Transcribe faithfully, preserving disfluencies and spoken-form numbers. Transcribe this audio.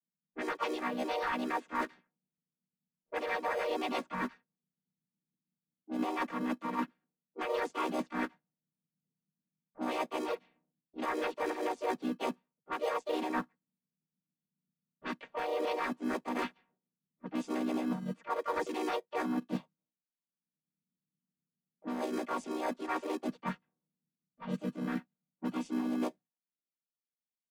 あなたには夢がありますか？それはどういう夢ですか？夢が叶ったら何をしたいですか？こうやってね、いろんな人の話を聞いて旅をしているの。たくさん夢が集まったら、私の夢も見つかるかもしれないって思って。遠い昔に置き忘れてきた大切な私の夢。